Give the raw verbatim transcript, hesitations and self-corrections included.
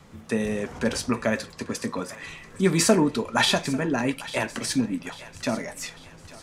per sbloccare tutte queste cose. Io vi saluto, lasciate un bel like e al prossimo video. Ciao ragazzi.